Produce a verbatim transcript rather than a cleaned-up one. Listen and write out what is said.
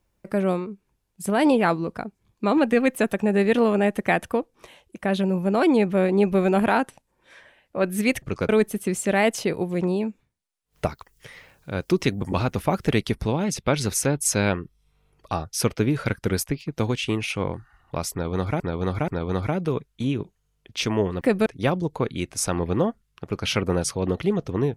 Я кажу, зелені яблука. Мама дивиться так недовірливо на етикетку і каже, ну вино ніби, ніби виноград. От звідки беруться ці всі речі у вині? Так. Тут якби багато факторів, які впливають. Перш за все, це а, сортові характеристики того чи іншого, власне, винограду, винограду, винограду і чому, наприклад, яблуко і те саме вино, наприклад, шардоне з холодного клімату, вони